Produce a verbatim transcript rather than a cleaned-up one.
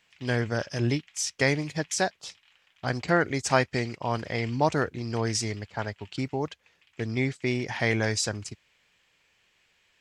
Nova Elite gaming headset. I'm currently typing on a moderately noisy and mechanical keyboard, the Nufy Halo seventy.